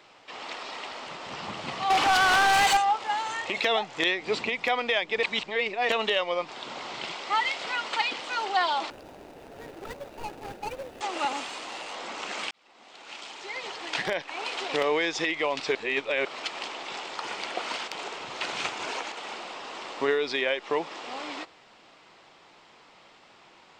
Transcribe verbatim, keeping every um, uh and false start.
Oh God, oh God. Keep coming. Yeah, just keep coming down. Get it. Keep coming down with them. How did you play so well? So well. Seriously, well, where's he gone to? He, uh, where is he, April?